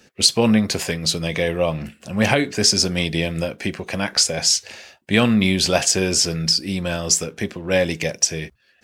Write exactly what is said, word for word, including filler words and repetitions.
responding to things when they go wrong. And we hope this is a medium that people can access beyond newsletters and emails that people rarely get to.